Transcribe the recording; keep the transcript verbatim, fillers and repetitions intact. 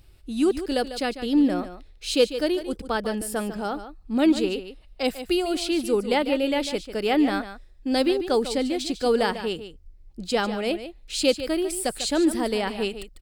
Youth क्लबच्या टीमनं शेतकरी उत्पादन संघ म्हणजे एफपीओशी जोडल्या गेलेल्या शेतकऱ्यांना नवीन कौशल्य शिकवलं आहे, ज्यामुळे शेतकरी सक्षम झाले आहेत.